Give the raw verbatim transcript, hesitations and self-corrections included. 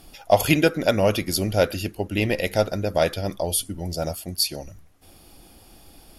Auch hinderten erneute gesundheitliche Probleme Eckert an der weiteren Ausübung seiner Funktionen.